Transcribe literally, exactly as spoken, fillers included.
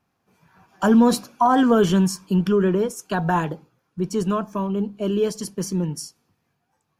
Almost all versions included a scabbard, which is not found in earliest specimens.